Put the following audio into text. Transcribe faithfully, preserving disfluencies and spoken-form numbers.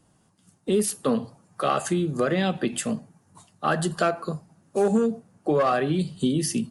ਇਸ ਤੋਂ ਕਾਫ਼ੀ ਵਰ੍ਹਿਆਂ ਪਿੱਛੋਂ ਅੱਜ ਤੱਕ ਉਹ ਕੁਆਰੀ ਹੀ ਸੀ